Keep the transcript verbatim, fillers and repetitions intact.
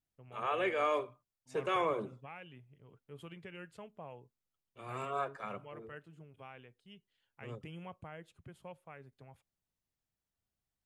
Eu moro, Ah, legal. eu Você moro tá perto de um onde? vale. Eu, eu sou do interior de São Paulo. Aí Ah, eu, eu cara, moro pô. perto de um vale aqui. Aí Ah, tem uma parte que o pessoal faz. Aqui tem uma